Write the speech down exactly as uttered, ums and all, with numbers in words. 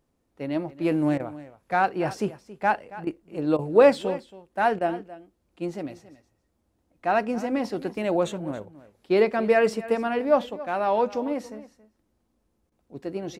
tenemos piel nueva. Cada, y así, cada, los huesos tardan quince meses. Cada quince meses usted tiene huesos nuevos. ¿Quiere cambiar el sistema nervioso? Cada ocho meses usted tiene un